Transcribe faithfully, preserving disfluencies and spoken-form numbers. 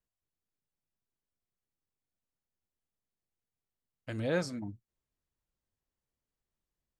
É mesmo?